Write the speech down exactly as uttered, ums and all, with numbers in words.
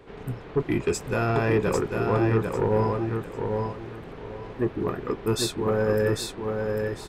Hope you just died. That would have died. That would have been wonderful. I think we want to go this way. This way.